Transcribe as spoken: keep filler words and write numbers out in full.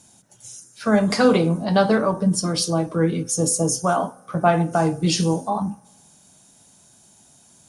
For encoding, another open source library exists as well, provided by VisualOn.